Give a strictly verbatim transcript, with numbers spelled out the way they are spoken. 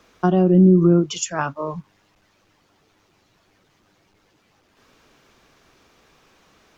Sought out a new road to travel.